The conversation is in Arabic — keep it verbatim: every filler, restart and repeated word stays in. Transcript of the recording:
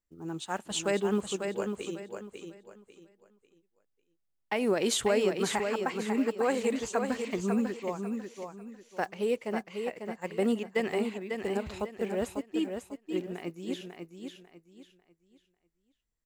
أنا مش عارفة الشوية دول المفروض يبقوا قد إيه. أيوه إيه شوية ما حبة حلوين بتوعي غير الحبة الحلوين بتوعها. فهي كانت هي كانت عجباني جدًا أي حبيبتي إنها بتحط الrecipe بتحط المقادير